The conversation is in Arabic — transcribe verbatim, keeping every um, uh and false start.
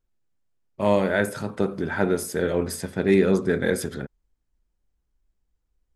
اه، عايز تخطط للحدث او للسفرية، قصدي انا اسف.